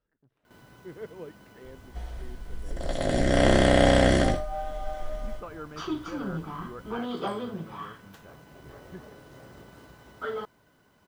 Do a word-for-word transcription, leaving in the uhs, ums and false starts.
Like cans of tomatoes. You thought you were making dinner. You were actually